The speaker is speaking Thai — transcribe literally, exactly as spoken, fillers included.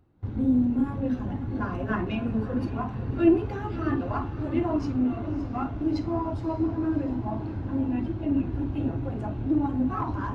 ดีมากเลยค่ะหลายหลายเมนูคือรู้สึกว่าเฮ้ยไม่กล้าทานแต่ว่าพอได้ลองชิมแล้วรู้สึกว่าเฮ้ยชอบชอบมากๆเลยเฉพาะอะไรนะที่เป็นก๋วยเตี๋ยวก๋วยจั๊บยวนหรือเปล่าคะ